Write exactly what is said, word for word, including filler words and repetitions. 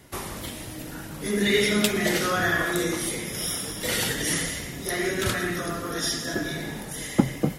Entre ellos mi mentora, y le dije, y hay otro mentor por decir también.